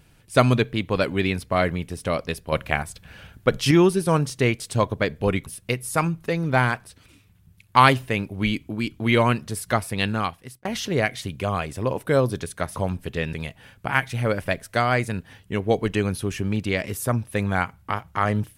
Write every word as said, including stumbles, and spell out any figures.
some of the people that really inspired me to start this podcast. But Jules is on stage to talk about body. It's something that I think we, we, we aren't discussing enough, especially actually guys. A lot of girls are discussing confidence in it, but actually how it affects guys and, you know, what we're doing on social media is something that I, I'm